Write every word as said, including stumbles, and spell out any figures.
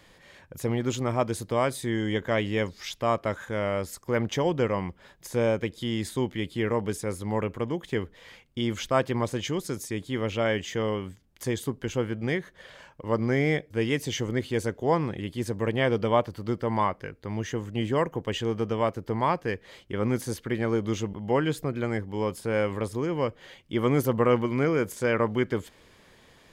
Це мені дуже нагадує ситуацію, яка є в Штатах з клем-чоудером. Це такий суп, який робиться з морепродуктів. І в штаті Масачусетс, які вважають, що цей суп пішов від них, вони, здається, що в них є закон, який забороняє додавати туди томати. Тому що в Нью-Йорку почали додавати томати, і вони це сприйняли дуже болісно для них, було це вразливо. І вони заборонили це робити в